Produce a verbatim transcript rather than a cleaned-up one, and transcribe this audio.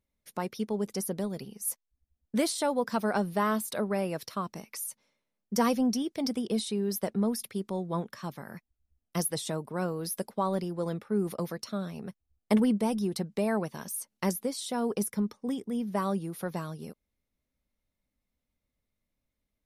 by people with disabilities. This show will cover a vast array of topics, diving deep into the issues that most people won't cover. As the show grows, the quality will improve over time, and we beg you to bear with us, as this show is completely value for value.